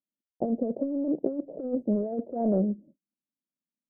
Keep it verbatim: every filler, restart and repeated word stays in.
Entertainment Weekly's Neil Fleming.